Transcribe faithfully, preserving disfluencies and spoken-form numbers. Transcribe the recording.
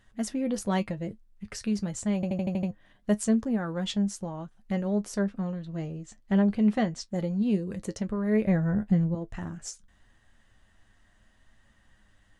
As for your dislike of it, excuse my saying, that's simply our Russian sloth and old serf owner's ways, and I'm convinced that in you it's a temporary error and will pass.